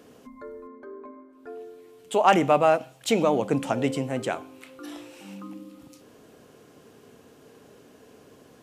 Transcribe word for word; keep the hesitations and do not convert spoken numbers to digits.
做阿里巴巴，尽管我跟团队经常讲。